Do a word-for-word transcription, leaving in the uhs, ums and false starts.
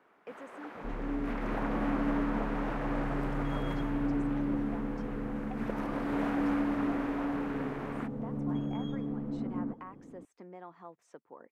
It's a simple That's why everyone should have access to mental health support.